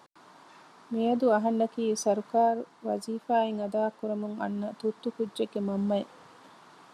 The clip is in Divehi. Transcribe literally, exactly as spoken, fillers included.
މިއަދު އަހަންނަކީ ސަރުކާރު ވަޒީފާއެއް އަދާކުރަމުން އަންނަ ތުއްތު ކުއްޖެއްގެ މަންމައެއް